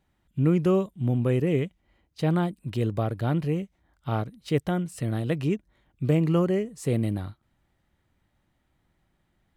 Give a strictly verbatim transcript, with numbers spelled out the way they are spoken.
ᱱᱩᱭ ᱫᱚ ᱢᱩᱢᱵᱟᱭ ᱨᱮ ᱪᱟᱱᱟᱪ ᱜᱮᱞᱵᱟᱨ ᱜᱟᱱ ᱨᱮ ᱟᱨ ᱪᱮᱛᱟᱱ ᱥᱮᱬᱟᱭ ᱞᱟᱹᱜᱤᱫ ᱵᱮᱝᱜᱟᱞᱳᱨ ᱮ ᱥᱮᱱ ᱮᱱᱟ ᱾